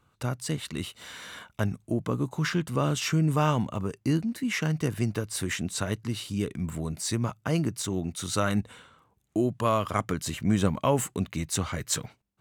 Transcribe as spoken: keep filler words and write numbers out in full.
Tatsächlich, an Opa gekuschelt war es schön warm, aber irgendwie scheint der Winter zwischenzeitlich hier im Wohnzimmer eingezogen zu sein. Opa rappelt sich mühsam auf und geht zur Heizung.